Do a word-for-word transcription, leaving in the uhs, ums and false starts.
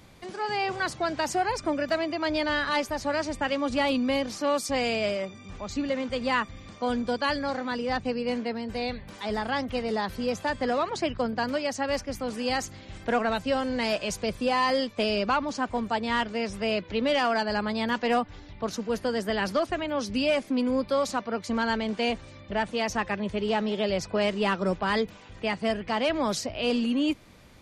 Dentro de unas cuantas horas, concretamente mañana a estas horas, estaremos ya inmersos, eh, posiblemente ya con total normalidad, evidentemente, el arranque de la fiesta. Te lo vamos a ir contando. Ya sabes que estos días, programación eh, especial, te vamos a acompañar desde primera hora de la mañana, pero por supuesto desde las doce menos diez minutos aproximadamente, gracias a Carnicería Miguel Escuer y a Agropal, te acercaremos el inicio